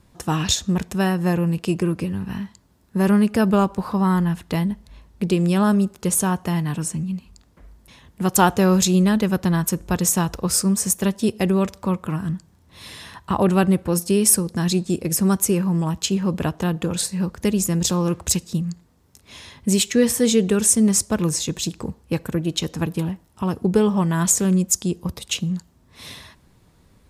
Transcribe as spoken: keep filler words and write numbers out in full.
Tvář mrtvé Veroniky Gruginové. Veronika byla pochována v den, kdy měla mít desáté narozeniny. dvacátého října devatenáct set padesát osm se ztratí Edward Corcoran a o dva dny později soud nařídí exhumaci jeho mladšího bratra Dorseyho, který zemřel rok předtím. Zjišťuje se, že Dorsey nespadl z žebříku, jak rodiče tvrdili, ale ubil ho násilnický otčím.